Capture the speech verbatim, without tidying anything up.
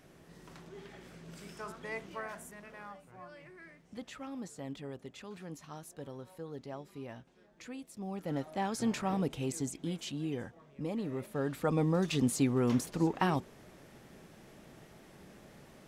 Keep those big breaths in and out for me. The Trauma Center at the Children's Hospital of Philadelphia treats more than a thousand trauma cases each year, many referred from emergency rooms throughout